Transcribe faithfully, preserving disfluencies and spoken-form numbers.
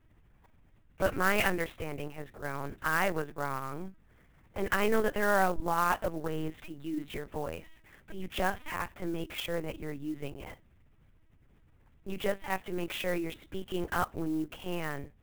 But my understanding has grown. I was wrong. And I know that there are a lot of ways to use your voice, but you just have to make sure that you're using it. You just have to make sure you're speaking up when you can,